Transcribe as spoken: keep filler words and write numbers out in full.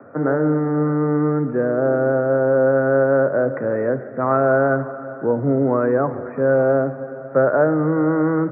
من جاءك يسعى وهو يخشى فأنت